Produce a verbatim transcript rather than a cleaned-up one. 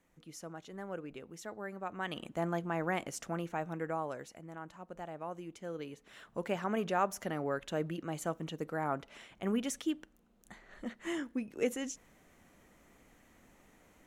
Thank you so much. And then what do we do? We start worrying about money. Then like my rent is twenty-five hundred dollars. And then on top of that, I have all the utilities. Okay, how many jobs can I work till I beat myself into the ground? And we just keep, we it's, it's,